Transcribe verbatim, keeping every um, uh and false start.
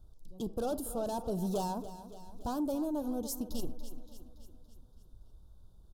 Η πρώτη φορά, παιδιά, πάντα είναι αναγνωριστική.